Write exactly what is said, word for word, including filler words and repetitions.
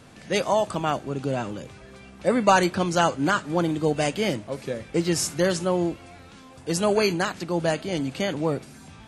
they all come out with a good outlet. Everybody comes out not wanting to go back in. Okay. It just, there's no, there's no way not to go back in. You can't work